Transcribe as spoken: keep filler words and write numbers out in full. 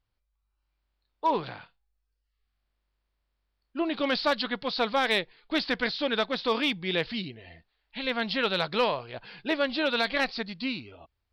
Ora, l'unico messaggio che può salvare queste persone da questo orribile fine è l'Evangelo della gloria, l'Evangelo della grazia di Dio.